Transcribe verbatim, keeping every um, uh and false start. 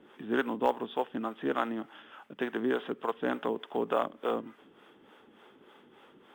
izredno dobro sofinancirani, teh devetdeset procentov, tako da um,